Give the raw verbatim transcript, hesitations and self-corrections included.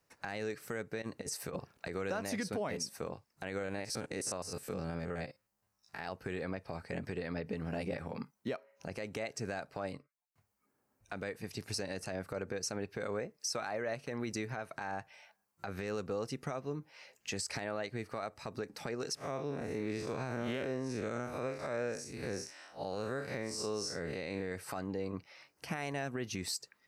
I look for a bin, it's full. I go to That's the next a good one, point. It's full. And I go to the next one, it's also full. And I'm like, right, I'll put it in my pocket and put it in my bin when I get home. Yep. Like I get to that point. About fifty percent of the time I've got a bit somebody put away. So I reckon we do have a availability problem, just kind of like we've got a public toilets problem. All of our councils are getting their funding kind of reduced.